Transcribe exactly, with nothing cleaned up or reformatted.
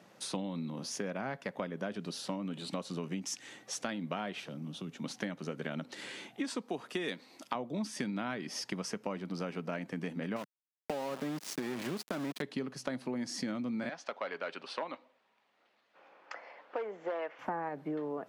Sono. Será que a qualidade do sono dos nossos ouvintes está em baixa nos últimos tempos, Adriana? Isso porque alguns sinais que você pode nos ajudar a entender melhor podem ser justamente aquilo que está influenciando nesta qualidade do sono? Pois é, Fábio.